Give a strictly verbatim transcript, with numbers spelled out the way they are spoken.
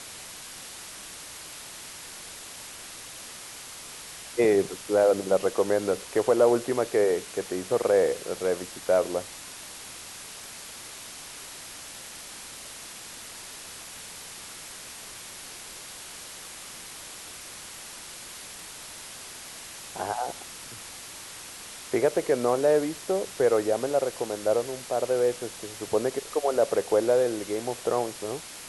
Eh, pues claro, me la recomiendas. ¿Qué fue la última que, que te hizo re- revisitarla? Ah, fíjate que no la he visto, pero ya me la recomendaron un par de veces, que se supone que es como la precuela del Game of Thrones, ¿no?